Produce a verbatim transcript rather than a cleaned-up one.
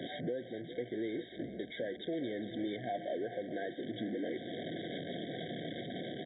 Bergman speculates the Tritonians may have a recognizable humanoid.